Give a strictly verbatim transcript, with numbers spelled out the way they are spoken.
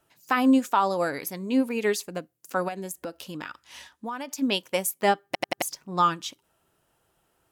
find new followers and new readers for the for when this book came out. Wanted to make this the best launch